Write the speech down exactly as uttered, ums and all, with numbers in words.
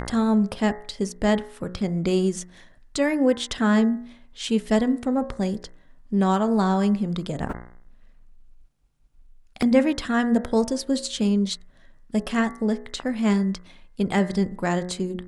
Tom kept his bed for ten days, during which time she fed him from a plate, not allowing him to get up. And every time the poultice was changed, the cat licked her hand in evident gratitude.